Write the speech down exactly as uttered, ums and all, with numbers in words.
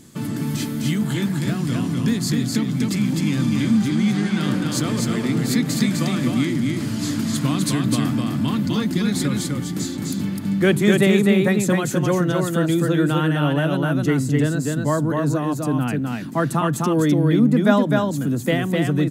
You can count on. This is W T T M News Leader nine, celebrating sixty-five years. Sponsored by Montlake and Associates. Good Tuesday, Good Tuesday evening. Thanks so much for joining us for News Leader nine at eleven. I'm Jason Dennis. Barbara is off tonight. Our top story, new developments for the families of the